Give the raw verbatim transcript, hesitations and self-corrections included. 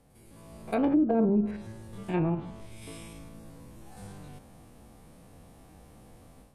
Pra não grudar muito. Ah, não.